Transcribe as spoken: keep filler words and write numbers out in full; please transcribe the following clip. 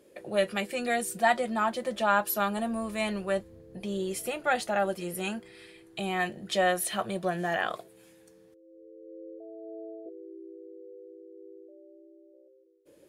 with my fingers. That did not do the job, so I'm going to move in with the same brush that I was using and just help me blend that out.